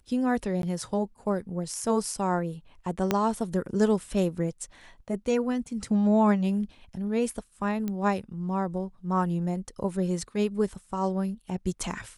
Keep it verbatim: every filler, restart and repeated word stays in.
King Arthur and his whole court were so sorry at the loss of their little favorite that they went into mourning and raised a fine white marble monument over his grave with the following epitaph.